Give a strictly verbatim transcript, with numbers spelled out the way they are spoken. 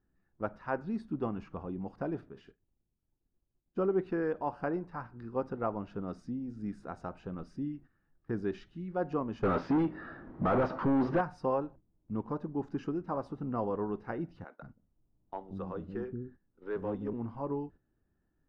و تدریس تو دانشگاه‌های مختلف بشه. جالبه که آخرین تحقیقات روانشناسی، زیست عصب شناسی، پزشکی و جامعه شناسی بعد از پانزده سال نکات گفته شده توسط ناوارو رو تایید کردن. آموزه هایی که روایی اونها رو